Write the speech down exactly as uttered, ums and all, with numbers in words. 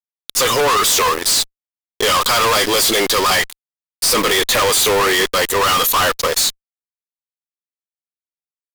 it's like horror stories. You know, kind of like listening to like somebody tell a story like around the fireplace.